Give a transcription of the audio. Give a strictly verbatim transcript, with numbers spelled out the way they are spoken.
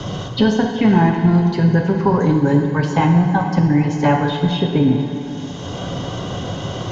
Joseph Cunard moved to Liverpool, England, where Samuel helped him re-establish his shipping.